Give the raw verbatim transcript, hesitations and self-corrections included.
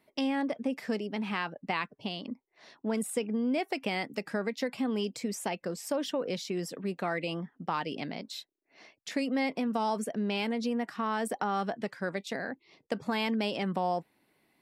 and they could even have back pain. When significant, the curvature can lead to psychosocial issues regarding body image. Treatment involves managing the cause of the curvature. The plan may involve